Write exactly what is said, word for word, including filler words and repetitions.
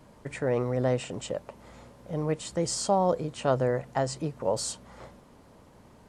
nurturing relationship in which they saw each other as equals.